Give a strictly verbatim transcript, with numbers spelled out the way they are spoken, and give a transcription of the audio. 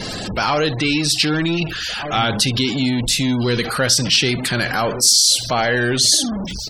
about a day's journey uh, to get you to where the crescent shape kind of outspires